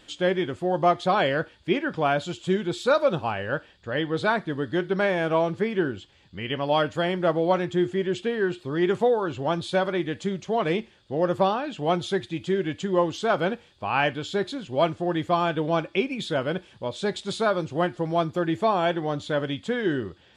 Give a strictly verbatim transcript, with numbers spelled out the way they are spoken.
Steady to four bucks higher. Feeder classes two to seven higher. Trade was active with good demand on feeders. Medium and large frame double one and two feeder steers, three to fours, one seventy to two twenty, four to fives, one sixty-two to two oh seven, five to sixes, one forty-five to one eighty-seven, while six to sevens went from one thirty-five to one seventy-two.